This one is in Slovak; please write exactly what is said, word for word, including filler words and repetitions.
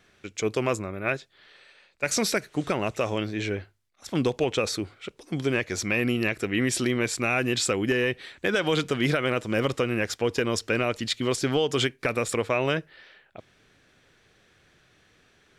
čo to má znamenať. Tak som sa tak kúkal na to a hovorím si, že aspoň do polčasu, že potom budú nejaké zmeny, nejak to vymyslíme, snáď niečo sa udeje. Nedaj Bože, to vyhráme na tom Evertone, nejak spoteno z penaltičky, proste bolo to, že katastrofálne.